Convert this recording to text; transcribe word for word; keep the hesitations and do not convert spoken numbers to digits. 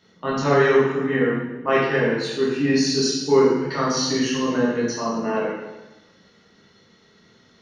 Ontario Premier Mike Harris refused to support the constitutional amendments on the matter.